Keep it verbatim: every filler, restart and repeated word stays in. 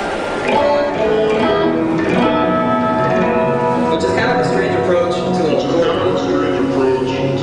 Which is kind of a strange approach to a